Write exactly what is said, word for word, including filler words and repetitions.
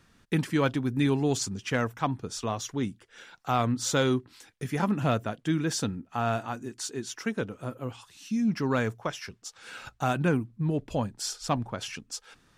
interview I did with Neil Lawson, the chair of Compass, last week. Um, so if you haven't heard that, do listen. Uh, it's it's triggered a, a huge array of questions. Uh, no, more points, some questions.